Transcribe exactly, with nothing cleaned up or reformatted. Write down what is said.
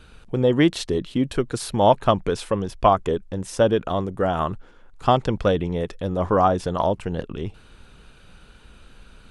When they reached it, Hugh took a small compass from his pocket and set it on the ground, contemplating it and the horizon alternately.